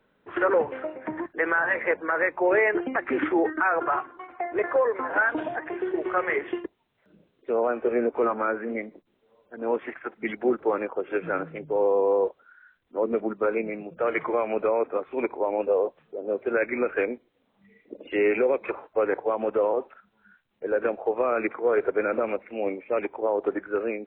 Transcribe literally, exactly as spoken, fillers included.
שלוש. למערכת מראה כהן הקישור ארבע. לכל מרן הקישור חמש. צהריים טובים לכל המאזינים. אני רואה שקצת בלבול פה, אני חושב שאנשים פה מאוד מבולבלים אם מותר לקרוא מודעות או אסור לקרוא מודעות. ואני רוצה להגיד לכם שלא רק שחובה לקרוא מודעות, אלא גם חובה לקרוא את הבן אדם עצמו, אם אפשר לקרוא אותו בגזרים.